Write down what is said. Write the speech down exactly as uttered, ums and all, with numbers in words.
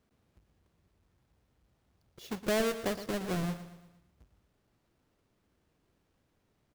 Читаю по слогам.